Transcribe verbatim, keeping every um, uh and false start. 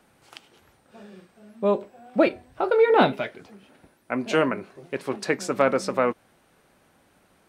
Well, wait, how come you're not infected? I'm German. It will take the virus of our...